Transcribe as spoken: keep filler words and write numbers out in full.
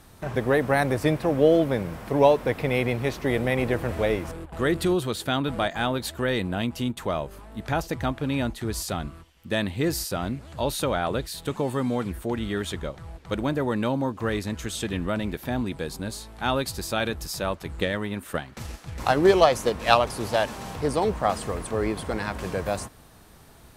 The Grey brand is interwoven throughout the Canadian history in many different ways. Grey Tools was founded by Alex Grey in nineteen twelve. He passed the company on to his son. Then his son, also Alex, took over more than forty years ago. But when there were no more Greys interested in running the family business, Alex decided to sell to Gary and Frank. I realized that Alex was at his own crossroads where he was going to have to divest.